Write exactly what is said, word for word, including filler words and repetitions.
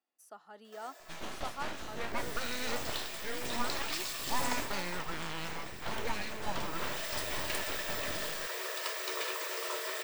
सहरीय सहरहरूमा